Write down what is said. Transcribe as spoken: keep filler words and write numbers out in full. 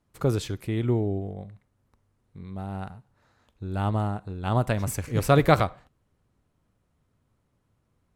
כזה של כאילו, מה, למה, למה אתה עם מסכה? היא עושה לי ככה.